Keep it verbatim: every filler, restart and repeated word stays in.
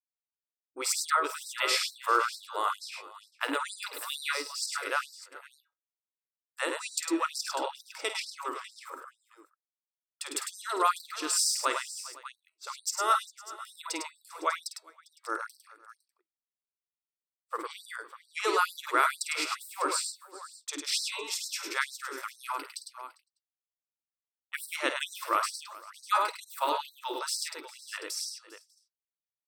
We start with fish first lunch, and then we eat it straight up. Then we do what is called pinch your manure, to turn your rock just slightly, so it's not pointing quite vertically. From here, we allow the gravitational force to change the trajectory of the rocket. If we had a thrust, the rocket would follow ballistic physics.